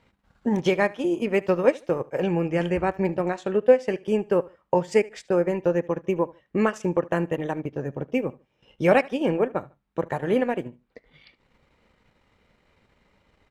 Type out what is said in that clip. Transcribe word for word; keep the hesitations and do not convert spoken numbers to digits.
llega aquí y ve todo esto. El Mundial de Bádminton Absoluto es el quinto o sexto evento deportivo más importante en el ámbito deportivo. Y ahora aquí, en Huelva, por Carolina Marín.